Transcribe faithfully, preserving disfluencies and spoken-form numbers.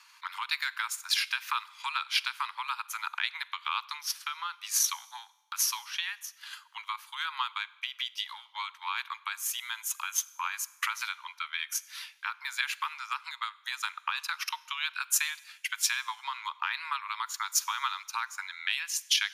Mein heutiger Gast ist Stefan Holler. Stefan Holler hat seine eigene Beratungsfirma, die Soho Associates, und war früher mal bei B B D O Worldwide und bei Siemens als Vice President unterwegs. Er hat mir sehr spannende Sachen über, wie er seinen Alltag strukturiert erzählt, speziell warum man nur einmal oder maximal zweimal am Tag seine Mails checkt